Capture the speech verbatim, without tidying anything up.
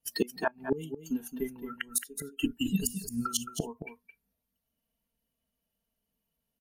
lifting and weightlifting were considered to be a single sport.